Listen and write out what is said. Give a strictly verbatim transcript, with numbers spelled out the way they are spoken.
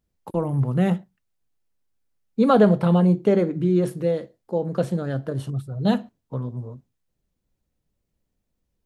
コロンボね。今でもたまにテレビ、ビーエス でこう昔のやったりしますよね、コロンボ。